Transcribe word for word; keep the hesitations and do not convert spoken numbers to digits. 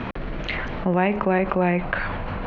лайк лайк лайк